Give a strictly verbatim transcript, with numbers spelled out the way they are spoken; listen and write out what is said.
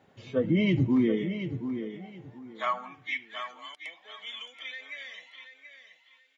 शहीद हुए, क्या उनकी